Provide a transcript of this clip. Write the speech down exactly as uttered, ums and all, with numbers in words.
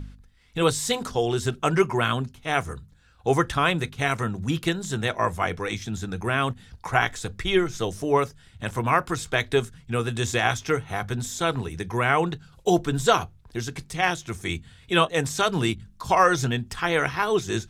You know, a sinkhole is an underground cavern. Over time, the cavern weakens and there are vibrations in the ground, cracks appear, so forth. And from our perspective, you know, the disaster happens suddenly. The ground opens up. There's a catastrophe, you know, and suddenly cars and entire houses